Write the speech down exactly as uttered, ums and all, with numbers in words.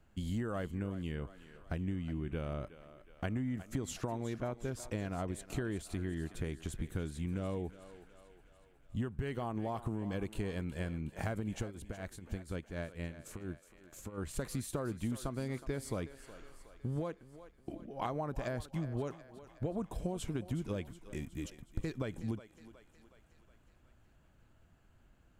year I've known you, I knew you would, uh, I knew you'd feel strongly about this, and I was curious to hear your take, just because you know you're big on locker room etiquette and, and having each other's backs and things like that. And for for Sexy Star to do something like this, like, what I wanted to ask you, what what would cause her to do, like, it, it, like,